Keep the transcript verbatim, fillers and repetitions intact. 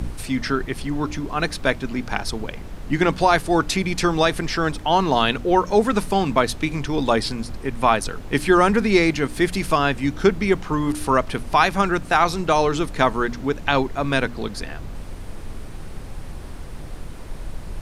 future if you were to unexpectedly pass away. You can apply for T D Term Life Insurance online or over the phone by speaking to a licensed advisor. If you're under the age of fifty-five, you could be approved for up to five hundred thousand dollars of coverage without a medical exam.